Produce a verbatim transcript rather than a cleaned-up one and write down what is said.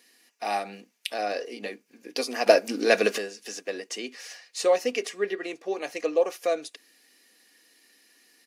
um, uh, you know, it doesn't have that level of vis- visibility. So I think it's really, really important. I think a lot of firms